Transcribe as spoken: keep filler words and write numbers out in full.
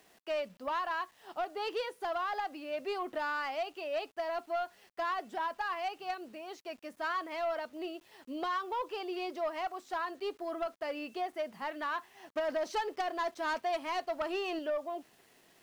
के द्वारा। और देखिए सवाल अब ये भी उठ रहा है कि एक तरफ कहा जाता है कि हम देश के किसान हैं और अपनी मांगों के लिए जो है वो शांतिपूर्वक तरीके से धरना प्रदर्शन करना चाहते हैं, तो वहीं इन लोगों